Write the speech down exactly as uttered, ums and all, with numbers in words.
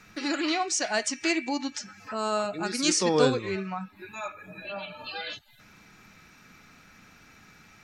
Вернемся, а теперь будут э, огни святого Эльма.